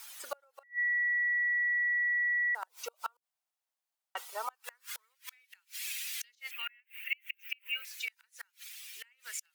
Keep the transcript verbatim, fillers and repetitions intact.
बरोबर ज्यो माध्यमांतल्यान पळोवंक मेळटा जशें गोंयांत थ्री सिक्स्टी न्यूज जे आसा लायव्ह आसा